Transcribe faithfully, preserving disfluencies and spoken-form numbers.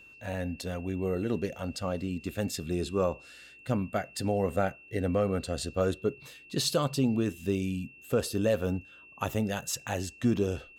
and uh, we were a little bit untidy defensively as well. Come back to more of that in a moment, I suppose. But just starting with the first eleven, I think that's as good a